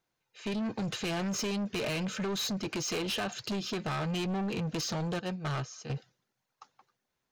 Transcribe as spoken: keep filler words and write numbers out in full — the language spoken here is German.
Film und Fernsehen beeinflussen die gesellschaftliche Wahrnehmung in besonderem Maße.